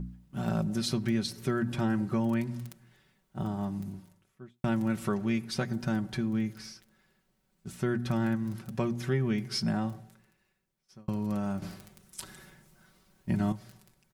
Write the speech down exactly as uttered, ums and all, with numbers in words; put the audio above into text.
Uh, this will be his third time going. Um, first time went for a week, second time two weeks, the third time about three weeks now. So, uh, you know,